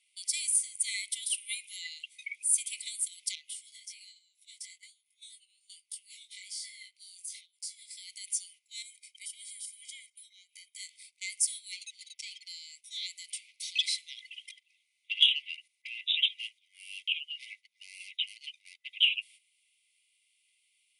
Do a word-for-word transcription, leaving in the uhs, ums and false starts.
你这次在 Joshua River City Council 展出的这个发展的影像原因，主要还是以草质和的景观，比如说日出日落啊等等，来作为你这个画的主题，是吧？